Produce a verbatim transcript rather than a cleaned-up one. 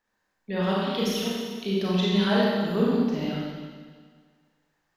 Leur application est en général volontaire.